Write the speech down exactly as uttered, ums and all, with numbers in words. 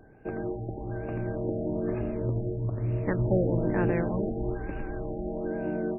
And pull the other one.